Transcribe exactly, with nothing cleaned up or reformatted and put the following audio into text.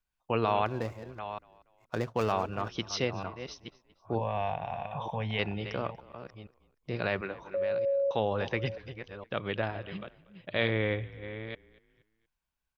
ครัวร้อนเลยเขาเรียกครัวร้อนเนาะคิทเช่นเนาะครัวครัวเย็นนี่ก็เรียกอะไรไปเลยโคเลยตะกี้จำไม่ได้เออ